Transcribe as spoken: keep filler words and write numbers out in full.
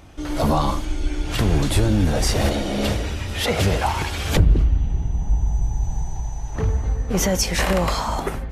老方，杜鹃的嫌疑谁最大？你在七十六号。